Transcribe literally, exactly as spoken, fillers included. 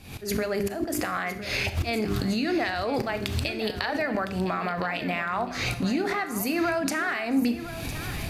was really focused on. And you know, like any other working mama right now, you have zero time be-